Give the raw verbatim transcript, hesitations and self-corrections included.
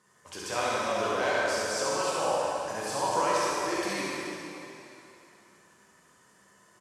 to telling other rabbits and so much more, and it's all priced at fifty